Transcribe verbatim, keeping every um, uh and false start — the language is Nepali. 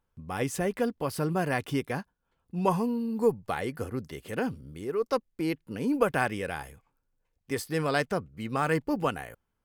बाइसाइकल पसलमा राखिएका महँगो बाइकहरू देखेर मेरो त पेट नै बटारिएर आयो। त्यसले मलाई त बिमारै पो बनायो।